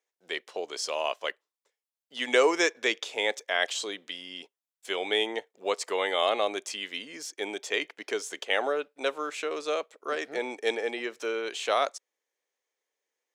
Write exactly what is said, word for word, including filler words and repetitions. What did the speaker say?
they pull this off. Like, you know that they can't actually be filming what's going on on the T Vs in the take because the camera never shows up, right, mm-hmm. in, in any of the shots.